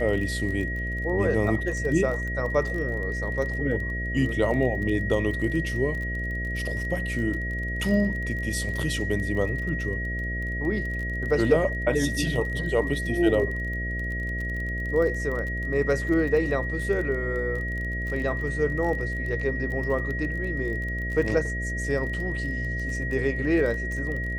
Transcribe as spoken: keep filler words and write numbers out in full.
euh, les sauver. Ouais, Mais ouais, d'un autre après, c'est côté, ça, c'était un patron, euh, c'est un patron. ouais, oui, euh, clairement. Mais d'un autre côté, tu vois, je trouve pas que tout était centré sur Benzema non plus, tu vois. Oui, mais parce Que que là, après, à il a eu City, j'ai l'impression qu'il y a un peu cet effet-là. Ouais, c'est vrai. Mais parce que là, il est un peu seul. euh, Enfin, il est un peu seul, non, parce qu'il y a quand même des bons joueurs à côté de lui. Mais en fait, là, Mm. c'est c'est un tout qui, qui s'est déréglé là, cette saison.